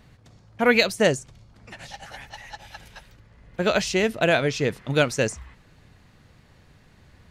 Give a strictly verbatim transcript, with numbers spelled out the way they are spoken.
How do I get upstairs? I got a shiv? I don't have a shiv. I'm going upstairs.